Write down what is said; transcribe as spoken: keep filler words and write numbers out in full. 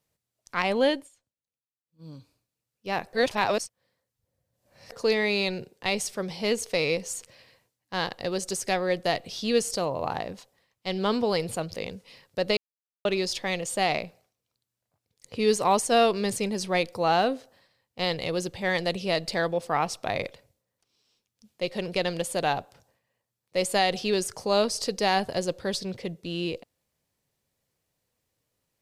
eyelids. Mm. Yeah, Pat was clearing ice from his face. Uh, it was discovered that he was still alive and mumbling something, but they knew what he was trying to say. He was also missing his right glove, and it was apparent that he had terrible frostbite. They couldn't get him to sit up. They said he was close to death as a person could be.